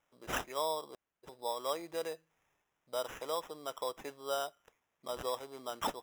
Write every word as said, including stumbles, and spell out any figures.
بسیار والایی داره، برخلاف مکاتب و مذاهب منسوخ